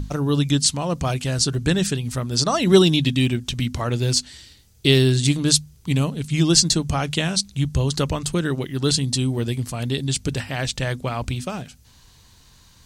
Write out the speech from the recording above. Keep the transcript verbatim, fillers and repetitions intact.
A lot of really good smaller podcasts that are benefiting from this. And all you really need to do to, to be part of this is you can just, you know, if you listen to a podcast, you post up on Twitter what you're listening to, where they can find it, and just put the hashtag W O W P five.